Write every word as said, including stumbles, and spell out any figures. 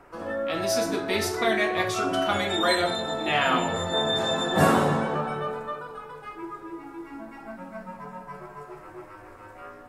And this is the bass clarinet excerpt coming right up now.